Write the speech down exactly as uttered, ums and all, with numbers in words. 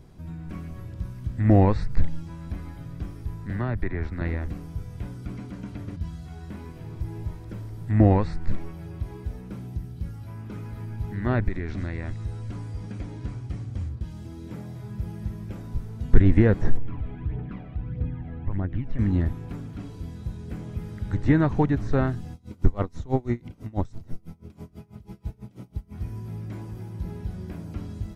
Мост. Набережная. Мост. Набережная. Привет. Помогите мне. Где находится Дворцовый мост?